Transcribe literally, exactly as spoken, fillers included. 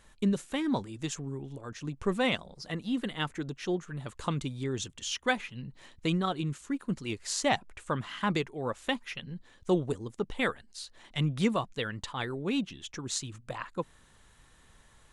In the family, this rule largely prevails, and even after the children have come to years of discretion, they not infrequently accept, from habit or affection, the will of the parents, and give up their entire wages to receive back a